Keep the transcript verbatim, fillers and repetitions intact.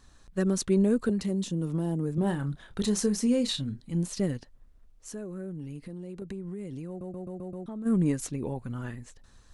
There must be no contention of man with man, but association instead. So only can labour be really or harmoniously organised.